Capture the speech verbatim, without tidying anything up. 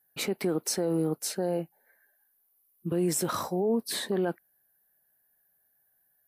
שתרצה או ירצה בהיזכרות של